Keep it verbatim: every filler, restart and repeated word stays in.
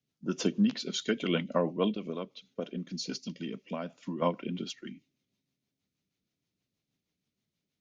The techniques of scheduling are well developed but inconsistently applied throughout industry.